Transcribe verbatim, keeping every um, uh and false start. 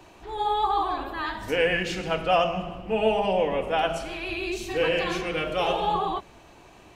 More of that. They should have done more of that. They should, they have, done should have done more.